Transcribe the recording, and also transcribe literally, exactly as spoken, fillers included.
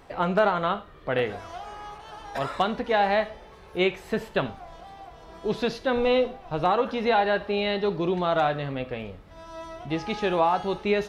अंदर आना पड़ेगा। और पंथ क्या है? एक सिस्टम। उस सिस्टम में हज़ारों चीज़ें आ जाती हैं जो गुरु महाराज ने हमें कही हैं, जिसकी शुरुआत होती है